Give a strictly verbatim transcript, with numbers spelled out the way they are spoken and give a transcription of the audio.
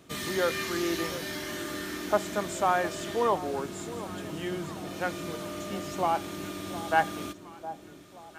We are creating custom-sized spoil boards to use in conjunction with the T-slot vacuum.